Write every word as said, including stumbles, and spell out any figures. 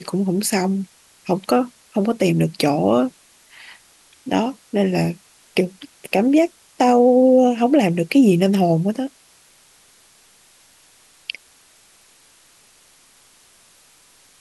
cũng không xong, không có không có tìm được chỗ á. Đó nên là kiểu cảm giác tao không làm được cái gì nên hồn hết á.